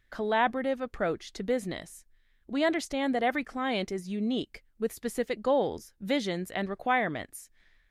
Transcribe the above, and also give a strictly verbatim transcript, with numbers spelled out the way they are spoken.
collaborative approach to business. We understand that every client is unique, with specific goals, visions, and requirements.